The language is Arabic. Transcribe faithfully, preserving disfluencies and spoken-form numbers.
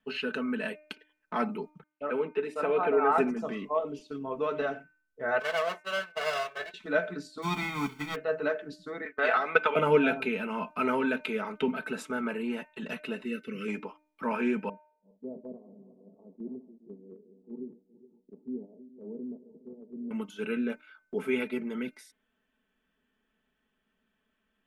اخش اكمل اكل عندهم لو انت لسه واكل ونازل من البيت خالص في الموضوع ده. يعني انا مثلا ماليش في الاكل السوري والدنيا بتاعت الاكل السوري يا عم. طب انا هقول لك ايه انا انا هقول لك ايه عندهم اكله اسمها مريه. الاكله ديت رهيبه رهيبه وفيها شاورما وفيها جبنه موتزاريلا وفيها جبنه ميكس